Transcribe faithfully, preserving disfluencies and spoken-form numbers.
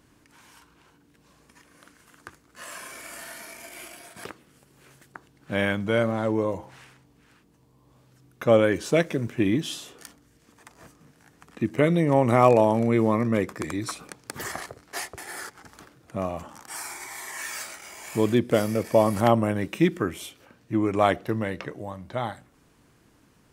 And then I will cut a second piece, depending on how long we want to make these. Uh, will depend upon how many keepers you would like to make at one time.